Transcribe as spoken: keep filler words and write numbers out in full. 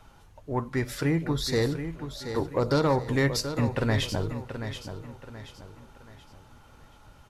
would be free to sell to other outlets international.